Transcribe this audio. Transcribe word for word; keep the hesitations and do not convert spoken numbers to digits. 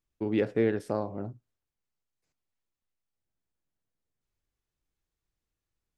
tu viaje de egresados, ¿verdad?